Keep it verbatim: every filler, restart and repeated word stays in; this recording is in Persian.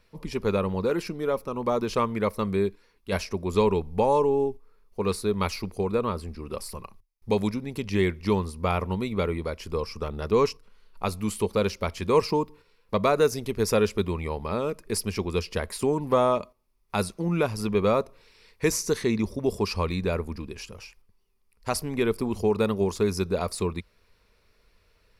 و پیش پدر و مادرشون میرفتن و بعدش هم میرفتن به گشت و گذار و بار و خلاصه مشروب خوردن و از این جور داستانا. با وجود اینکه جیر جونز برنامه‌ای برای بچه دار شدن نداشت، از دوست دخترش بچه دار شد و بعد از اینکه پسرش به دنیا آمد اسمشو گذاشت جکسون و از اون لحظه به بعد حس خیلی خوب و خوشحالی در وجودش داشت. تصمیم گرفته بود خوردن قرصای ضد افسردگی